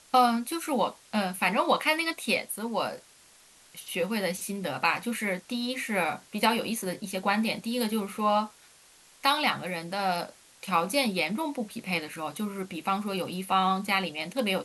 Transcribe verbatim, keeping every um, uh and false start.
嗯，就是我，嗯，反正我看那个帖子，我学会的心得吧，就是第一是比较有意思的一些观点。第一个就是说，当两个人的条件严重不匹配的时候，就是比方说有一方家里面特别有